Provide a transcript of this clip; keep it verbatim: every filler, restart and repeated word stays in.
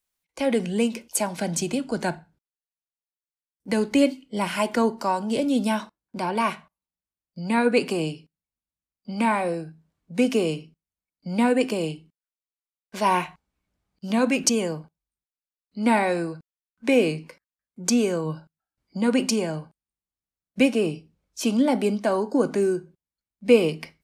theo đường link trong phần chi tiết của tập. Đầu tiên là hai câu có nghĩa như nhau, đó là no biggie, no biggie, no biggie và no big deal, no big deal, no big deal. Biggie chính là biến tấu của từ big